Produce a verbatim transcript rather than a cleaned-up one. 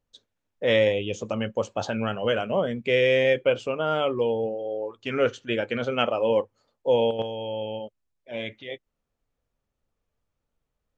Eh, y eso también pues pasa en una novela, ¿no? ¿En qué persona lo, quién lo explica? ¿Quién es el narrador? O eh, ¿quién-